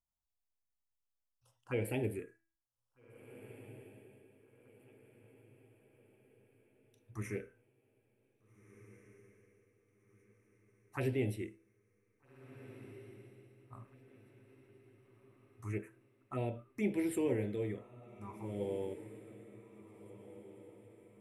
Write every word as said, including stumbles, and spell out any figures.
它有三个字，不是，它是电器啊，不是，呃，并不是所有人都有，然后